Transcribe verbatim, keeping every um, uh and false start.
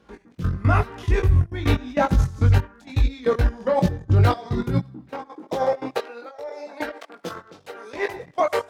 My curiosity arose when I looked up on the line. It was